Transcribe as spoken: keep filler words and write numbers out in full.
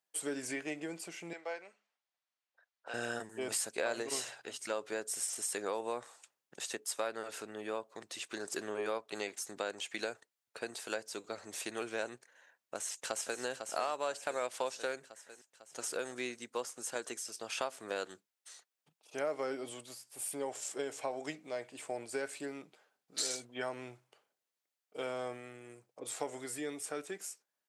Wer die Serie gewinnt zwischen den beiden? Ähm, ich sag ehrlich, ich glaube, jetzt ist das Ding over. Es steht zwei null für New York und die spielen jetzt in New York die nächsten beiden Spiele. Könnte vielleicht sogar ein vier null werden, was ich krass finde. Krass aber ich kann mir auch vorstellen, krass, krass, dass irgendwie die Boston Celtics das noch schaffen werden. Ja, weil also das, das sind auch äh, Favoriten eigentlich von sehr vielen. Äh, die haben ähm, also favorisieren Celtics.